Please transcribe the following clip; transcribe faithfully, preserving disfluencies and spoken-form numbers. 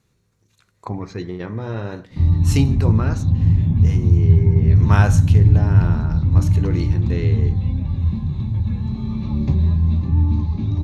¿cómo se llaman? Síntomas, eh, más que la, más que el origen de,